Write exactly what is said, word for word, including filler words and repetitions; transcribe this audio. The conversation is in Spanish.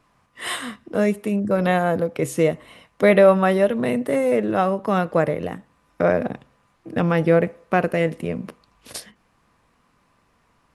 No distingo nada, lo que sea. Pero mayormente lo hago con acuarela, la verdad, la mayor parte del tiempo.